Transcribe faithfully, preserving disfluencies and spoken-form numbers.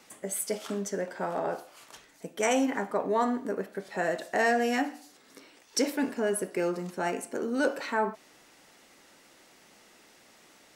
are sticking to the card. Again, I've got one that we've prepared earlier, different colours of gilding flakes, but look how